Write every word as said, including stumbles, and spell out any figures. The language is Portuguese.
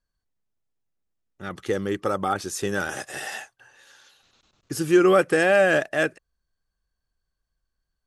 Ah, porque é meio pra baixo, assim, né? Isso virou até. É,